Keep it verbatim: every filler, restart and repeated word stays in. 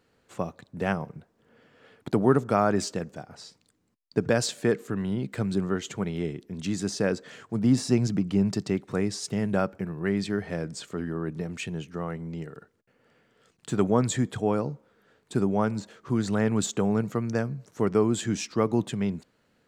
fuck down. But the word of God is steadfast. The best fit for me comes in verse twenty-eight, and Jesus says, when these things begin to take place, stand up and raise your heads, for your redemption is drawing near. To the ones who toil, to the ones whose land was stolen from them, for those who struggle to maintain